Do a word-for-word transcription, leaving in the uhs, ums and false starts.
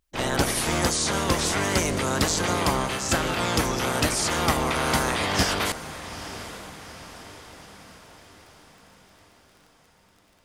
And I feel so free, but as long as I'm moving, it's alright.